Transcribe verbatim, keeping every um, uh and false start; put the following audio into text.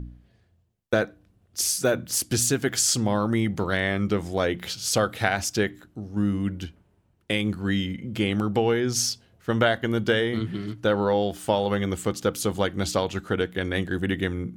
that that specific smarmy brand of like sarcastic, rude, angry gamer boys from back in the day mm-hmm. that were all following in the footsteps of like Nostalgia Critic and Angry Video Game